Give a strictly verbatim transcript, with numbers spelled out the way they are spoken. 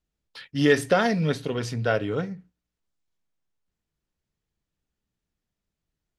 Y está en nuestro vecindario, ¿eh?